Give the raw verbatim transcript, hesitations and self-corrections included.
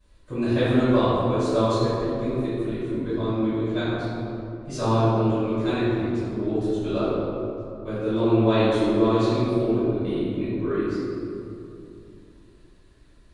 From the heaven above, where stars kept peeping fitfully from behind the moving clouds, his eye wandered mechanically to the waters below, where the long waves were rising and falling with the evening breeze.